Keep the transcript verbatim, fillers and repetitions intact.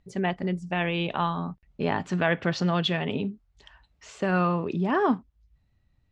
met, and it's very, uh, yeah, it's a very personal journey. So yeah.